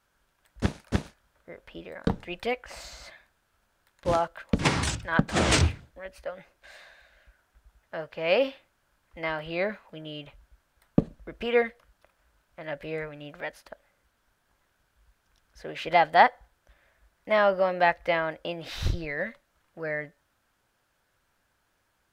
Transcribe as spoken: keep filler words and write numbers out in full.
Repeater on three ticks. Block. Not touch. Redstone. Okay. Now here we need repeater. And up here we need redstone. So we should have that. Now going back down in here where